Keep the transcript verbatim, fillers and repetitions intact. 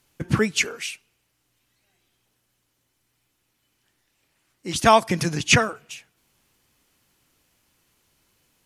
preachers. He's talking to the church.